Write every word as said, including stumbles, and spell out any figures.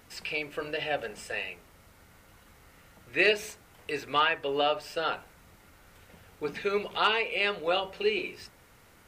came from the heavens, saying, "This is my beloved Son, with whom I am well pleased.